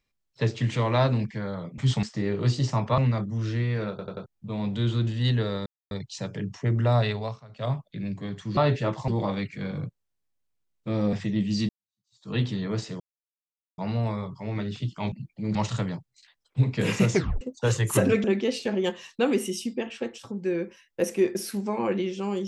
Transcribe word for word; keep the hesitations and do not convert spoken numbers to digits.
cette culture-là. Donc, euh, en plus, on- c'était aussi sympa. On a bougé euh, dans deux autres villes euh, qui s'appellent Puebla et Oaxaca. Et donc, euh, toujours. Et puis après, toujours avec, euh, euh, on fait des visites historiques et ouais, c'est vraiment, euh, vraiment magnifique. En- Donc, on mange très bien. Donc, euh, ça, c'est ça, c'est Ça cool. ne le gâche rien. Non, mais c'est super chouette, je trouve, de... parce que souvent, les gens, ils